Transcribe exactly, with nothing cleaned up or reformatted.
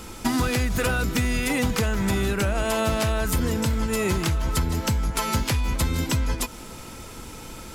Мы тропинками разными.